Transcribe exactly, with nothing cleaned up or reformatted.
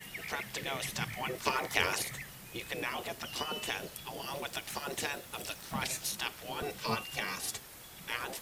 Prep to Go Step one podcast. You can now get the content along with the content of the Crush Step one podcast at